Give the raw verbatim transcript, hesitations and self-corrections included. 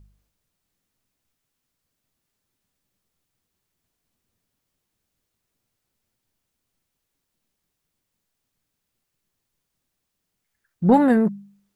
Bu mümkün.